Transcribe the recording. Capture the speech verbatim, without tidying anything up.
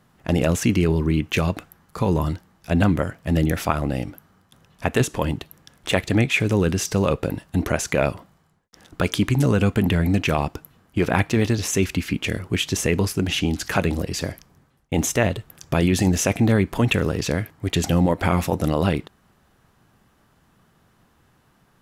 and the L C D will read job, colon, a number, and then your file name. At this point, check to make sure the lid is still open and press go. By keeping the lid open during the job, you have activated a safety feature which disables the machine's cutting laser. Instead, by using the secondary pointer laser, which is no more powerful than a light,